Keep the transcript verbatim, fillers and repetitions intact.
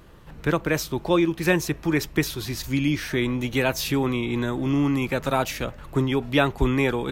Però presto coglie tutti i sensi, eppure spesso si svilisce in dichiarazioni in un'unica traccia, quindi o bianco o nero,